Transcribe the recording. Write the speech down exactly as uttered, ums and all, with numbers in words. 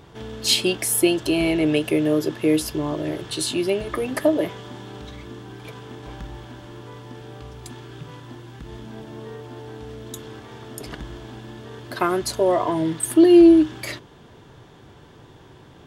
cheeks sink in and make your nose appear smaller just using a green color. Contour on fleek.